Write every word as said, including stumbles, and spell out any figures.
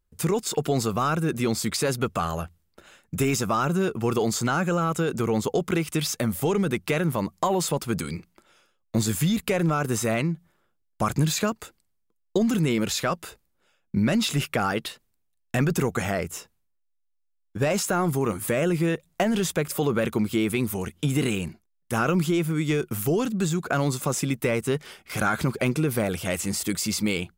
Trots op onze waarden die ons succes bepalen. Deze waarden worden ons nagelaten door onze oprichters en vormen de kern van alles wat we doen. Onze vier kernwaarden zijn partnerschap, ondernemerschap, Menschlichkeit en betrokkenheid. Wij staan voor een veilige en respectvolle werkomgeving voor iedereen. Daarom geven we je voor het bezoek aan onze faciliteiten graag nog enkele veiligheidsinstructies mee.